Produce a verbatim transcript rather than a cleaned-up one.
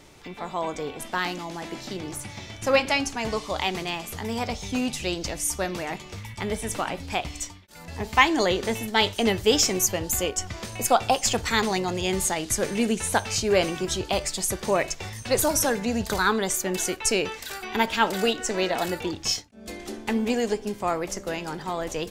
for holiday is buying all my bikinis. So I went down to my local M and S and they had a huge range of swimwear, and this is what I've picked. And finally, this is my Innovation swimsuit. It's got extra paneling on the inside, so it really sucks you in and gives you extra support. But it's also a really glamorous swimsuit too, and I can't wait to wear it on the beach. I'm really looking forward to going on holiday.